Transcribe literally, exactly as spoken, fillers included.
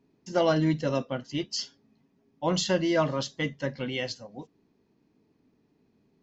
Dins de la lluita de partits, on seria el respecte que li és degut?